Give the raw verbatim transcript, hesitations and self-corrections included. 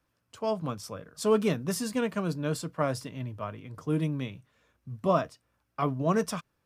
twelve months later. So again, this is going to come as no surprise to anybody, including me. But I wanted to